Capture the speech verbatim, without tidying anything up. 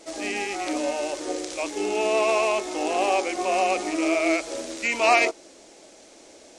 Dio, la tua soave immagine, ti mai